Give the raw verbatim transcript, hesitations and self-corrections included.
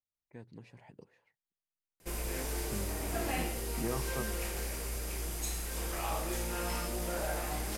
كده اتناشر حداشر. يا اسطى